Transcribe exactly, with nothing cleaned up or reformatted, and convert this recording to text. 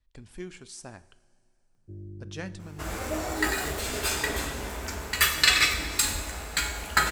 Confucius said, "A gentleman..."